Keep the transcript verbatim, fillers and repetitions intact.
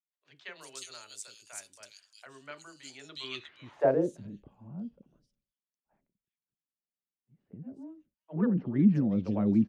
The camera wasn't on us at the time, but I remember being in the booth. He said it, and he paused. I'm like, did he say that wrong? I wonder if it's regional as to why we